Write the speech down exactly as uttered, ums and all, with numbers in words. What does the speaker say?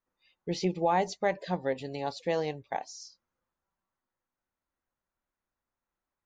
Received widespread coverage in the Australian press.